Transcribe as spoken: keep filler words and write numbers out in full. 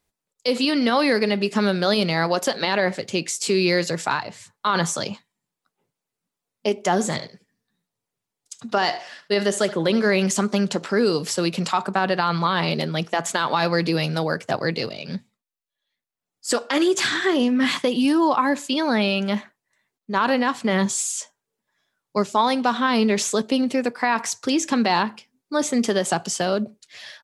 if you know you're going to become a millionaire, what's it matter if it takes two years or five? Honestly, it doesn't. But we have this like lingering something to prove so we can talk about it online. And like, that's not why we're doing the work that we're doing. So anytime that you are feeling not enoughness or falling behind or slipping through the cracks, please come back, listen to this episode.